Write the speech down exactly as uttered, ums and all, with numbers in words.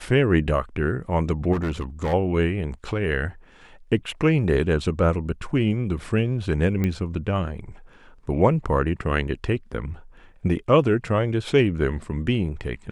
Fairy Doctor on the borders of Galway and Clare explained it as a battle between the friends and enemies of the dying, the one party trying to take them, and the other trying to save them from being taken.